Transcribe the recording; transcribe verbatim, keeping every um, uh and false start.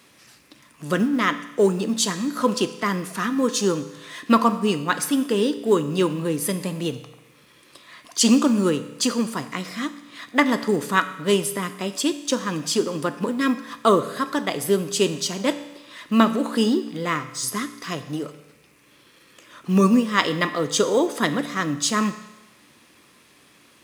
Vấn nạn ô nhiễm trắng không chỉ tàn phá môi trường mà còn hủy hoại sinh kế của nhiều người dân ven biển. Chính con người chứ không phải ai khác đang là thủ phạm gây ra cái chết cho hàng triệu động vật mỗi năm ở khắp các đại dương trên trái đất, mà vũ khí là rác thải nhựa. Mối nguy hại nằm ở chỗ phải mất hàng trăm